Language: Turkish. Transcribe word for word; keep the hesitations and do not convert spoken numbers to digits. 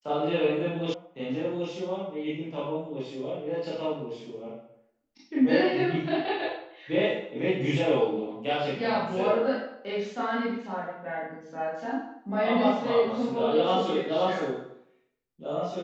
Sadece rende bulaş tencere bulaşığı var ve yediğim tabağın bulaşığı var ve çatal bulaşığı var. Ve Değil mi? ve ve güzel oldu. Gerçekten Ya, bu güzel oldu. arada efsane bir tarif verdin zaten. Abartma Mayonezle ama şimdi. somon da Yalan çok söyle yalan yakışıyor. söyle yalan söyle